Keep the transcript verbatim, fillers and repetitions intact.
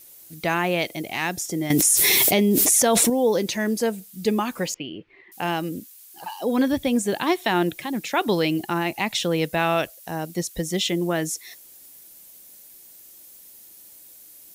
diet and abstinence and self-rule in terms of democracy. Um, one of the things that I found kind of troubling, uh, actually, about uh, this position was